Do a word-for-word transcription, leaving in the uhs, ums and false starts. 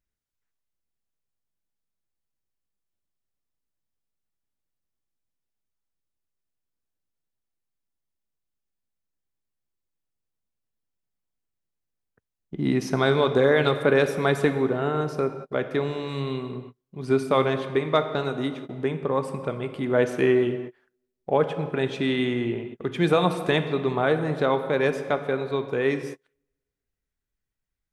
E isso é mais moderno, oferece mais segurança, vai ter um, uns restaurantes bem bacana ali, tipo, bem próximo também, que vai ser ótimo pra gente otimizar nosso tempo e tudo mais, né? Já oferece café nos hotéis.